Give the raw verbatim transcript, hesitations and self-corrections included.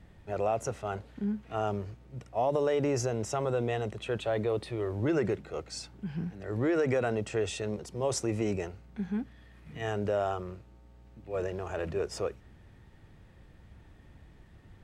We had lots of fun. Mm-hmm. um, all the ladies and some of the men at the church I go to are really good cooks, mm-hmm. and they're really good on nutrition. It's mostly vegan, mm-hmm. and um, boy, they know how to do it. So.